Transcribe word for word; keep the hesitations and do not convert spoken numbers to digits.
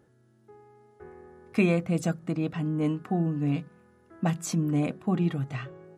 그의 대적들이 받는 보응을 마침내 보리로다.